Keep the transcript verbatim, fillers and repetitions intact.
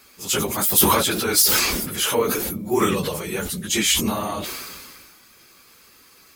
To, czego Państwo słuchacie, to jest wierzchołek góry lodowej, jak gdzieś na